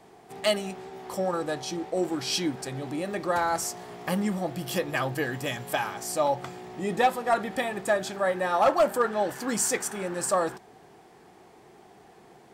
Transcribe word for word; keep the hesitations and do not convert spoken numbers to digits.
any corner that you overshoot, and you'll be in the grass, and you won't be getting out very damn fast. So you definitely got to be paying attention right now. I went for an old three sixty in this R